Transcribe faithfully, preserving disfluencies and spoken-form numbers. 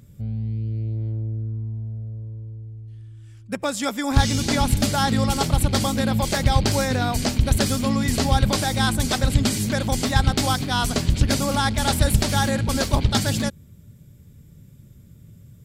Depois de ouvir um reggae no quiosque do Dario, lá na Praça da Bandeira vou pegar o poeirão. Descendo no Luiz do Olho vou pegar, sem cabelo, sem desespero, vou piar na tua casa. Chegando lá, quero ser esse fogareiro, pra meu corpo tá festeiro.